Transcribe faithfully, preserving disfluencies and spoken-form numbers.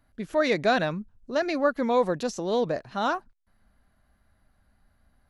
Before you gun him, let me work him over just a little bit, huh?